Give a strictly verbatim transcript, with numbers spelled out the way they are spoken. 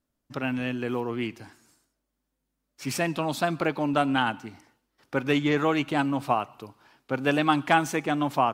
nelle loro vite. Si sentono sempre condannati per degli errori che hanno fatto, per delle mancanze che hanno fatto.